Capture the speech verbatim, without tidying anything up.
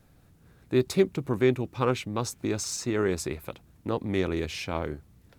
The attempt to prevent or punish must be a serious effort, not merely a show.